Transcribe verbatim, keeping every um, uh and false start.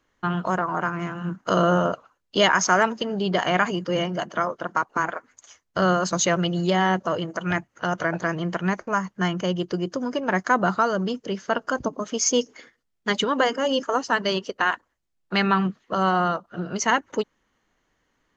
orang-orang yang eh, ya asalnya mungkin di daerah gitu ya, nggak terlalu terpapar eh, sosial media atau internet, eh, tren-tren internet lah. Nah, yang kayak gitu-gitu mungkin mereka bakal lebih prefer ke toko fisik. Nah, cuma balik lagi kalau seandainya kita memang eh, misalnya punya